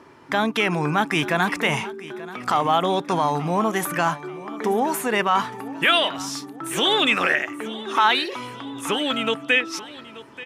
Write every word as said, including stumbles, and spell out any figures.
関係もうまくいかなくて変わろうとは思うのですが、どうすれば。よし、象に乗れ。はい、象に乗って